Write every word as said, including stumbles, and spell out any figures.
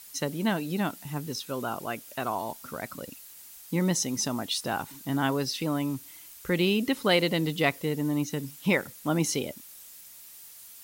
said, you know, you don't have this filled out like at all correctly. You're missing so much stuff. And I was feeling pretty deflated and dejected. And then he said, here, let me see it.